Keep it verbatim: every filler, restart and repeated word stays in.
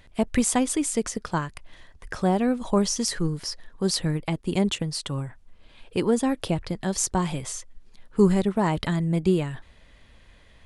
At precisely six o'clock, the clatter of horses' hoofs was heard at the entrance door. It was our captain of Spahis, who had arrived on Medea.